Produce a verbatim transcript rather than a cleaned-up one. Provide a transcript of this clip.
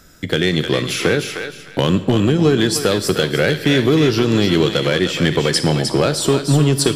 колени планшет, он уныло листал фотографии, выложенные его товарищами по восьмому классу муниципального